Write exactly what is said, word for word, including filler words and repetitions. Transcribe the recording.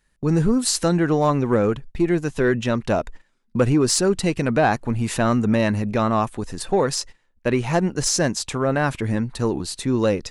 When the hooves thundered along the road, Peter the Third jumped up, but he was so taken aback when he found the man had gone off with his horse that he hadn't the sense to run after him till it was too late.